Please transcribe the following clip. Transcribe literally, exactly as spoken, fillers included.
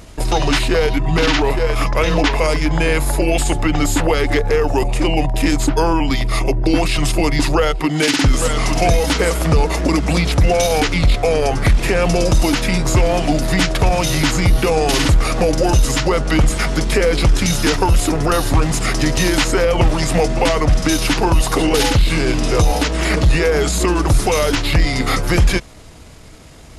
From a shattered mirror, I'm a pioneer force up in the swagger era. Kill them kids early, abortions for these rapper niggas. Hard Hefner with a bleach blonde each arm, camo fatigues on, Louis Vuitton, Yeezy Dons. My words is weapons, the casualties get hearse and reverence. Your year salaries, my bottom bitch purse collection. Yeah, certified G, vintage.